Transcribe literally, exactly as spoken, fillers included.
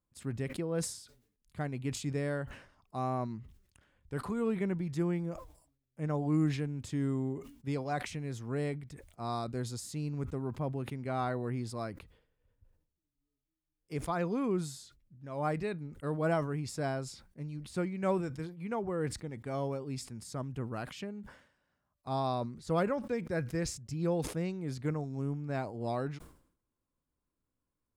It's ridiculous. Kind of gets you there. Um, they're clearly going to be doing an allusion to the election is rigged. Uh, there's a scene with the Republican guy where he's like, if I lose, no, I didn't, or whatever he says. And you, so you know that this, you know where it's going to go, at least in some direction. Um, so I don't think that this deal thing is going to loom that large.